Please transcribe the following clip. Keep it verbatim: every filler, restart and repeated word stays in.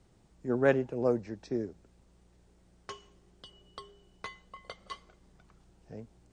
you're ready to load your tube. Okay?